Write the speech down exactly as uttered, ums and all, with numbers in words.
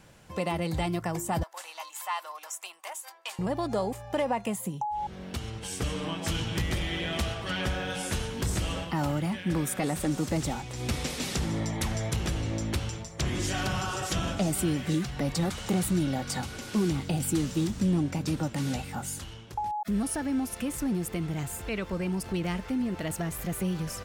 ¿Recuperar el daño causado por el alisado o los tintes? El nuevo Dove prueba que sí. Ahora búscalas en tu Peugeot. S U V Peugeot tres mil ocho. Una S U V nunca llegó tan lejos. No sabemos qué sueños tendrás, pero podemos cuidarte mientras vas tras ellos.